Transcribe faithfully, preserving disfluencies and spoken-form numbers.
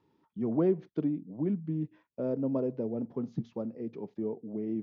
Your wave three will be uh, no matter the one point six one eight of your wave